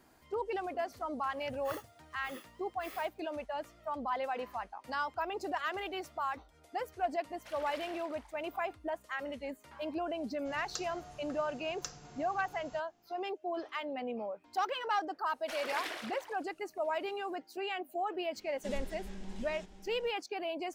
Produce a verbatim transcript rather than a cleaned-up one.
two kilometers from Barner Road and two point five kilometers from Balewadi Fata. Now coming to the amenities part, this project is providing you with twenty-five plus amenities including gymnasium, indoor games, yoga center, swimming pool and many more. Talking about the carpet area, this project is providing you with three and four B H K residences where three B H K ranges